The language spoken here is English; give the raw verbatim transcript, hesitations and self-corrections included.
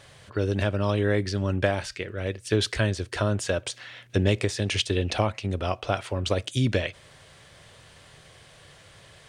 rather than having all your eggs in one basket, right? It's those kinds of concepts that make us interested in talking about platforms like eBay.